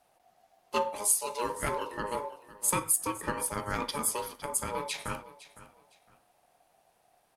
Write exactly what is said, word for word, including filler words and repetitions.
Presidium setzt die Kaiserwehr unter sich in seinen Schrank.